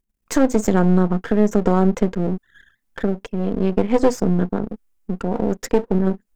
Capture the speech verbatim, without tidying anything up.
치워지질 않나 봐. 그래서 너한테도 그렇게 얘기를 해줬었나 봐. 그러니까 어떻게 보면